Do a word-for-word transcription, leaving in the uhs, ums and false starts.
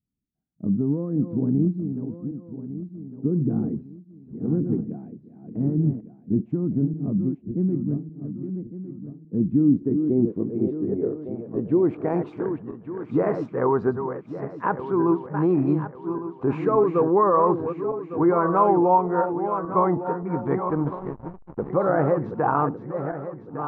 Of the Roaring Twenties, good guys, terrific guys, and the children of the immigrant uh, Jews that came from Eastern Europe. The Jewish gangsters. Yes, there was an absolute need to show the world we are no longer going to be victims, to put our heads down.